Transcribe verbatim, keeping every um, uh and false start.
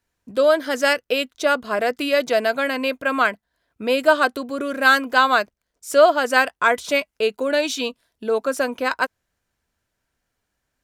दोन हजार एक च्या भारतीय जनगणने प्रमाण मेघहातुबुरु रान गांवांत स हजार आठशें एकुणअंयशीं लोकसंख्या आसा.